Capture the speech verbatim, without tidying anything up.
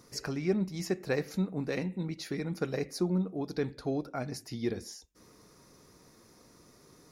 Eskalieren diese Treffen und enden mit schweren Verletzungen oder dem Tod eines Tieres.